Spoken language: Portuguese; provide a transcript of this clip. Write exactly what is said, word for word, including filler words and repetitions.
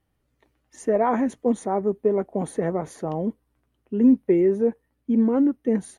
Será responsável pela conservação, limpeza e manutenção